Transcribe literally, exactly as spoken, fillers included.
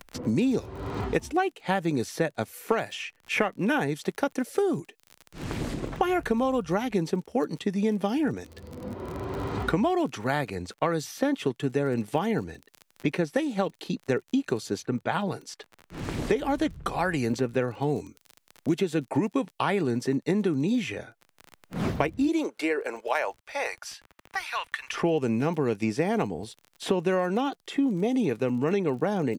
meal. It's like having a set of fresh, sharp knives to cut their food. Why are Komodo dragons important to the environment? Komodo dragons are essential to their environment because they help keep their ecosystem balanced. They are the guardians of their home, which is a group of islands in Indonesia. By eating deer and wild pigs, they help control the number of these animals so there are not too many of them running around and